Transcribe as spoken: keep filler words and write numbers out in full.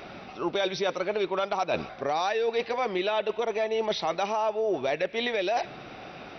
රුපියල් විසි හතරකට විකුණන්න හදන්නේ. ප්‍රායෝගිකව මිල අඩු කර ගැනීම සඳහා වූ වැඩපිළිවෙල